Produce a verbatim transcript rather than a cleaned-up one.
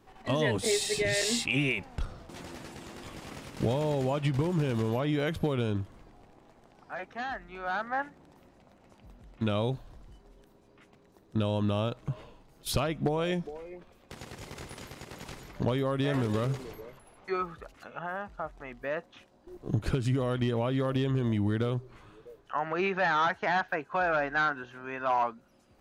Oh, sheep. Whoa, why'd you boom him and why are you exporting? I can. You admin? No. No, I'm not. Psych, boy. Why you already in him, bro? You handcuffed me, bitch. Because you already, why you already in him, you weirdo? I'm leaving. I can't quit right now. Just relog.